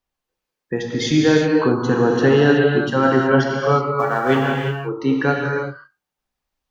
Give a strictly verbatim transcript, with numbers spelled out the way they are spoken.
Pestizidak, kontserbatzaileak, kutsagarri plastikoak, parabenak, botikak...